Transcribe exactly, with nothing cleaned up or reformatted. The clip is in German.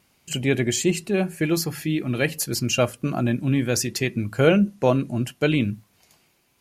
Er studierte Geschichte, Philosophie und Rechtswissenschaften an den Universitäten Köln, Bonn und Berlin.